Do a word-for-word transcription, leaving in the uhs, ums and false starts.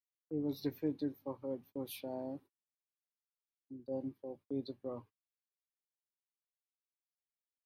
He was defeated for Hertfordshire and then for Peterborough.